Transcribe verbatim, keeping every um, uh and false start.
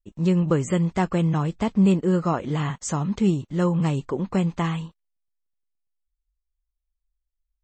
nhưng bởi dân ta quen nói tắt nên ưa gọi là xóm thủy, lâu ngày cũng quen tai.